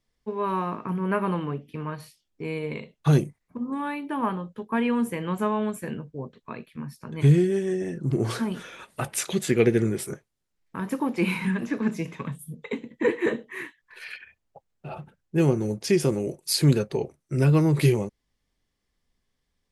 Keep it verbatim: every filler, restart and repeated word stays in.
は、あの、長野も行きまして、はい。この間は、あの、十刈温泉、野沢温泉の方とか行きましたね。ええ、もう、はい。あちこち行かれてるんですね。あちこち、あちこち行ってますね。あ、でもあの、小さな趣味だと、長野県は